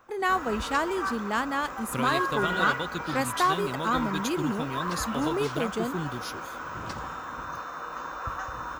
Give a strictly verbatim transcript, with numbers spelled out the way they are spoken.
વૈશાલી જિલ્લાના ઇસ્માઇલપુરમાં પ્રસ્તાવિત આ મંદિરનું ભૂમિ પૂજન